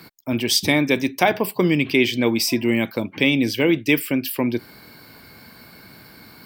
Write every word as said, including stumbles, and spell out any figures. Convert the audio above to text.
understand that the type of communication that we see during a campaign is very different from the